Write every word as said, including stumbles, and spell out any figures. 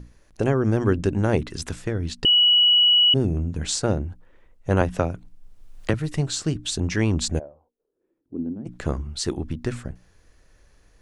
Then I remembered that night is the fairies' day, moon their sun, and I thought, everything sleeps and dreams now. When the night comes, it will be different.